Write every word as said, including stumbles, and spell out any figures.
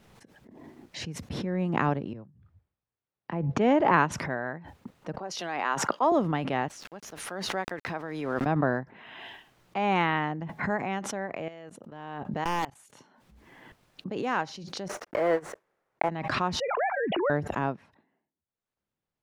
She's peering out at you. I did ask her the question I ask all of my guests, what's the first record cover you remember? And her answer is the best. But yeah, she just is an Akashic earth of